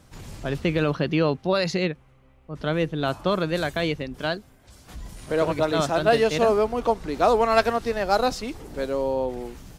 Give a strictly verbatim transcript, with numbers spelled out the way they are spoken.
Parece que el objetivo puede ser otra vez la torre de la calle central. Pero contra Lisandra yo se lo veo muy complicado. Bueno, ahora que no tiene garra, sí, pero